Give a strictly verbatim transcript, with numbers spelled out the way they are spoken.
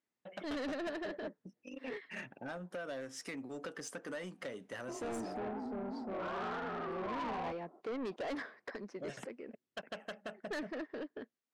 あんたら試験合格したくないんかいって話ですよね。そうそうそうそう。世の中やってみたいな感じでしたけど。